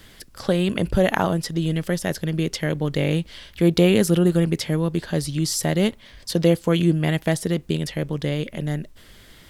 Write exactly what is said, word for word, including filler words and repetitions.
claim and put it out into the universe that it's going to be a terrible day, your day is literally going to be terrible because you said it. So therefore you manifested it being a terrible day. And then